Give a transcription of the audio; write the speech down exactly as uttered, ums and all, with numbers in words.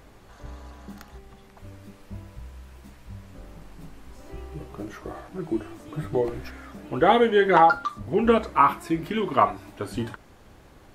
Ganz schwach. Na gut, bis morgen. Und da haben wir gehabt hundertachtzehn Kilogramm. Das sieht